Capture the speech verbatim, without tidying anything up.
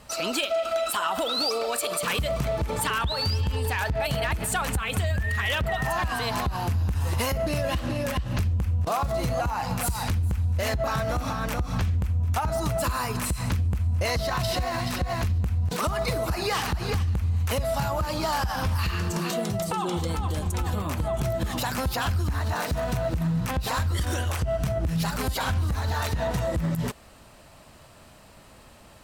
請接茶風過情齊的茶杯就俾你雙仔啫，係啦，Of the lights, a banana, up so tight, a sachet, oh the wire, a fire, shaku shaku, shaku shaku, shaku shaku.